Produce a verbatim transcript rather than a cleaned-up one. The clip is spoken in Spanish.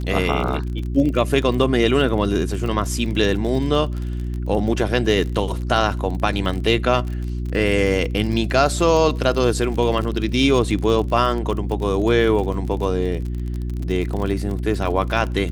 Eh, y un café con dos medialunas como el desayuno más simple del mundo. O mucha gente tostadas con pan y manteca. Eh, en mi caso trato de ser un poco más nutritivo. Si puedo pan con un poco de huevo, con un poco de, de ¿cómo le dicen ustedes? Aguacate.